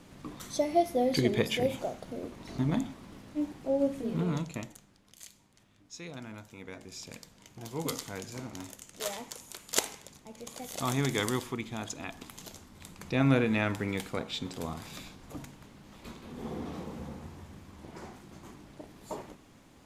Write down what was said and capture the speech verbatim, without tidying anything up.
Show her those things. They've got codes. Have they? All of them. Oh, okay. See, I know nothing about this set. They've all got codes, haven't they? Yes. I just said that. Oh, here we go. Real Footy Cards app. Download it now and bring your collection to life.